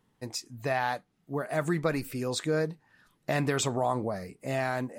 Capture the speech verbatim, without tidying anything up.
that where everybody feels good and there's a wrong way. And